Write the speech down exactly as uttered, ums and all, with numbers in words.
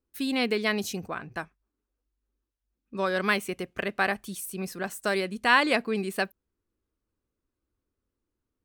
Fine degli anni cinquanta. Voi ormai siete preparatissimi sulla storia d'Italia, quindi sapete